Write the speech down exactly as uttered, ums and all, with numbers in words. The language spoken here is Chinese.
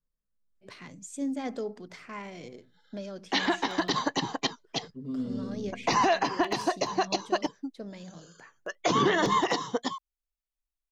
盘现在都不太没有听说了，可能也是流行，然后就就没有了吧。